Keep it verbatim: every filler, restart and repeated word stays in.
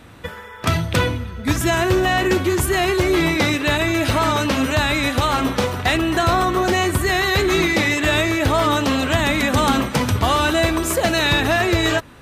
Güzeller güzeli Reyhan Reyhan, endamın ezeli Reyhan Reyhan, alem sene